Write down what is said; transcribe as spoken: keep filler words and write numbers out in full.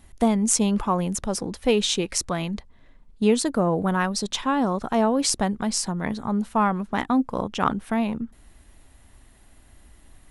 Then, seeing Pauline's puzzled face, she explained, "Years ago, when I was a child, I always spent my summers on the farm of my uncle, John Frame."